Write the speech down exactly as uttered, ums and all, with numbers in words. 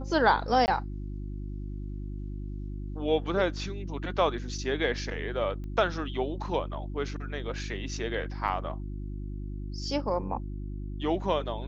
自燃了呀。我不太清楚这到底是写给谁的，但是有可能会是那个谁写给他的。西河吗？有可能。